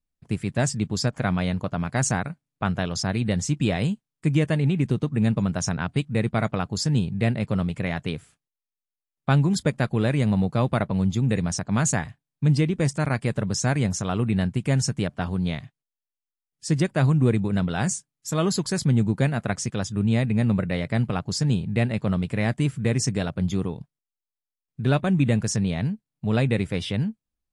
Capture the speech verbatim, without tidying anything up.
Aktivitas di pusat keramaian Kota Makassar, Pantai Losari dan C P I, kegiatan ini ditutup dengan pementasan apik dari para pelaku seni dan ekonomi kreatif. Panggung spektakuler yang memukau para pengunjung dari masa ke masa, menjadi pesta rakyat terbesar yang selalu dinantikan setiap tahunnya. Sejak tahun dua ribu enam belas, selalu sukses menyuguhkan atraksi kelas dunia dengan memberdayakan pelaku seni dan ekonomi kreatif dari segala penjuru. Delapan bidang kesenian, mulai dari fashion,